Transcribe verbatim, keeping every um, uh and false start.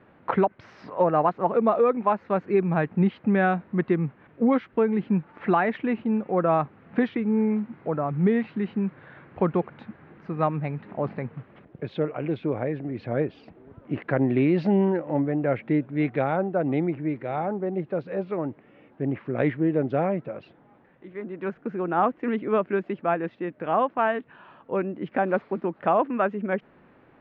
Klops oder was auch immer, irgendwas, was eben halt nicht mehr mit dem ursprünglichen fleischlichen oder fischigen oder milchlichen Produkt zusammenhängt, ausdenken. Es soll alles so heißen, wie es heißt. Ich kann lesen und wenn da steht vegan, dann nehme ich vegan, wenn ich das esse, und wenn ich Fleisch will, dann sage ich das. Ich finde die Diskussion auch ziemlich überflüssig, weil es steht drauf halt und ich kann das Produkt kaufen, was ich möchte.